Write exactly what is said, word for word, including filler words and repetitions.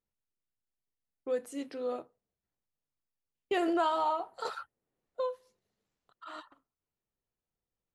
我记着，天呐，